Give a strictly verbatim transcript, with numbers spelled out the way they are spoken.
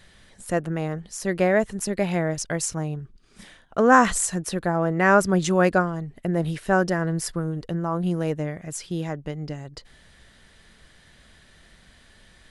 said the man. "Sir Gareth and Sir Gaheris are slain." "Alas," said Sir Gawain, "now is my joy gone." And then he fell down and swooned, and long he lay there as he had been dead.